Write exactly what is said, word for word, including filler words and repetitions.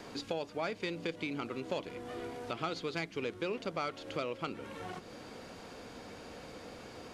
his fourth wife in fifteen forty. The house was actually built about twelve hundred.